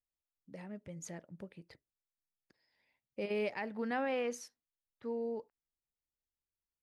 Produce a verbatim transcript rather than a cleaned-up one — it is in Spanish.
Déjame pensar un poquito. Eh, ¿alguna vez tú